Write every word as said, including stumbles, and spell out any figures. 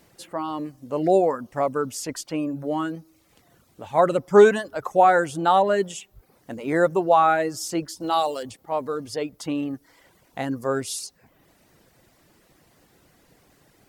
from the Lord, Proverbs sixteen one. The heart of the prudent acquires knowledge, and the ear of the wise seeks knowledge, Proverbs eighteen and verse